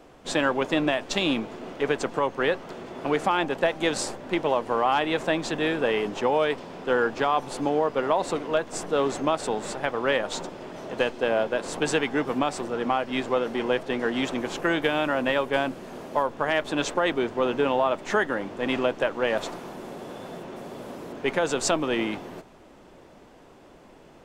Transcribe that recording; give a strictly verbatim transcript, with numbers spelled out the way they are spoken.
center within that team if it's appropriate. And we find that that gives people a variety of things to do. They enjoy their jobs more, but it also lets those muscles have a rest. That, uh, that specific group of muscles that they might have used, whether it be lifting or using a screw gun or a nail gun, or perhaps in a spray booth where they're doing a lot of triggering, they need to let that rest. Because of some of the